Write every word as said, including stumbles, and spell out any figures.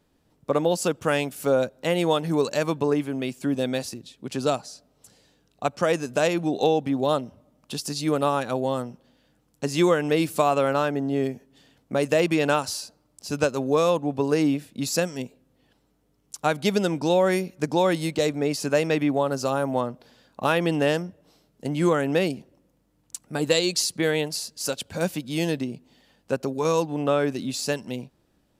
But I'm also praying for anyone who will ever believe in me through their message, which is us. I pray that they will all be one, just as you and I are one. As you are in me, Father, and I am in you, may they be in us, so that the world will believe you sent me. I've given them glory, the glory you gave me, so they may be one as I am one. I am in them, and you are in me. May they experience such perfect unity that the world will know that you sent me